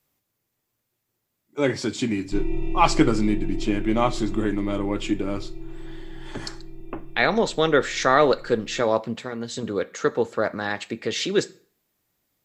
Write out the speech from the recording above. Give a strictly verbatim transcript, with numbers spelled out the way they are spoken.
Like I said, she needs it. Asuka doesn't need to be champion. Asuka's great no matter what she does. I almost wonder if Charlotte couldn't show up and turn this into a triple threat match because she was